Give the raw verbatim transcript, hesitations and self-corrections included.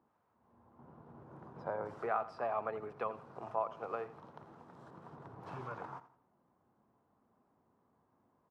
So it'd be hard to say how many we've done, unfortunately. Too many.